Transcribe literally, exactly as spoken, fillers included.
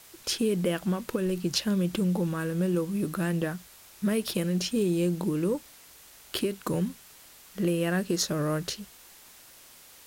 Tye dek ma polle kicamo i tung kumalo me lobo Uganda ma i kine tye iye gulu, kitgum, lira ki coroti.